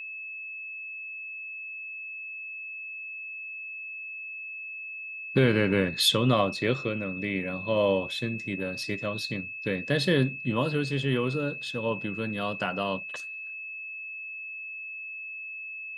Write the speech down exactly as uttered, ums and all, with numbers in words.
对对对，手脑结合能力，然后身体的协调性，对。但是羽毛球其实有的时候，比如说你要打到